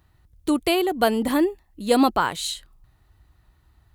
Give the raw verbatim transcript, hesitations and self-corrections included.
तुटेल बंधन यमपाश।